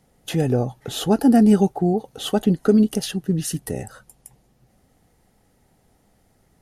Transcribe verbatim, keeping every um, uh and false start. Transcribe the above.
Tu as alors soit un dernier recours, soit une communication publicitaire.